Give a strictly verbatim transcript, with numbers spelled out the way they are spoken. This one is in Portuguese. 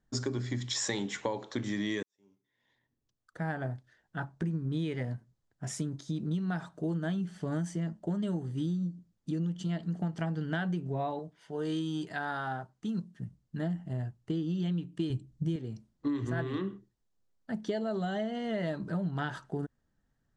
música do fifty Cent, qual que tu diria? Cara, a primeira, assim, que me marcou na infância, quando eu vi e eu não tinha encontrado nada igual, foi a Pimp, né? É, P I M P dele, sabe? Uhum. Aquela lá é, é um marco, né?